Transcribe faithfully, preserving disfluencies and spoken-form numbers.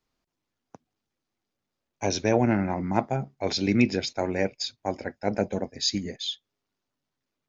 Es veuen en el mapa els límits establerts pel Tractat de Tordesillas.